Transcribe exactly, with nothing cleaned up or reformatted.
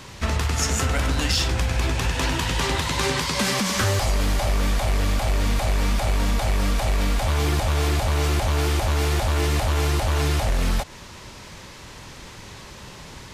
This is the revolution.